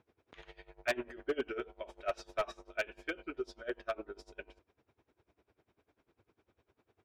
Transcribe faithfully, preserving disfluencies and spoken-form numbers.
Ein Gebilde, auf das fast ein Viertel des Welthandels entfällt.